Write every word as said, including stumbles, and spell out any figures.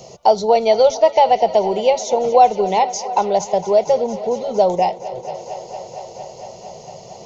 Els guanyadors de cada categoria són guardonats amb l'estatueta d'un Poodle daurat.